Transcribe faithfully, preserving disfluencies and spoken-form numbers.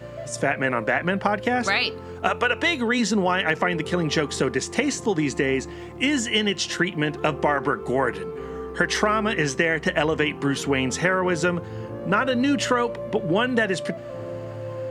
It's Fat Man on Batman podcast. Right. Uh, but a big reason why I find The Killing Joke so distasteful these days is in its treatment of Barbara Gordon. Her trauma is there to elevate Bruce Wayne's heroism. Not a new trope, but one that is... Pre-